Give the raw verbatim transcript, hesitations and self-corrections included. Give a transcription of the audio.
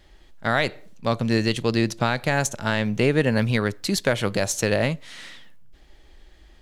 All right. Welcome to the Digital Dudes podcast. I'm David, and I'm here with two special guests today.